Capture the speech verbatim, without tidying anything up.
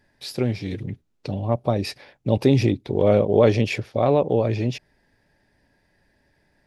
estrangeiro. Então, rapaz, não tem jeito. Ou a, ou a gente fala, ou a gente